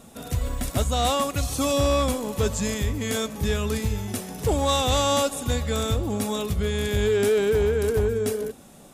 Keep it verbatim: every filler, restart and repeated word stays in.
ئەزاونم تۆ بەجێم دێڵی وات لەگەڵ بێ